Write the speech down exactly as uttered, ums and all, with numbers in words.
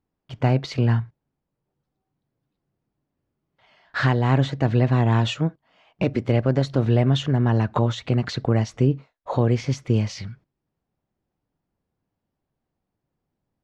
Κοιτάει ψηλά. Χαλάρωσε τα βλέμμαρά σου, επιτρέποντας το βλέμμα σου να μαλακώσει και να ξεκουραστεί χωρίς εστίαση.